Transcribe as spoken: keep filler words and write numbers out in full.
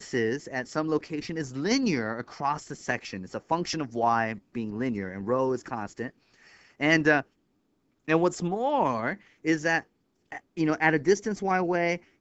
at some location is linear across the section. It's a function of y being linear, and rho is constant. And uh, and what's more is that, you know, at a distance y away,